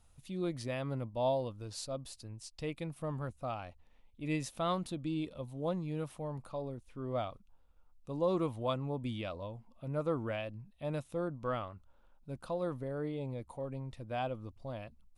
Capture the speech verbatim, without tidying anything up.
If you examine a ball of this substance taken from her thigh, it is found to be of one uniform color throughout. The load of one will be yellow, another red, and a third brown, the color varying according to that of the plant,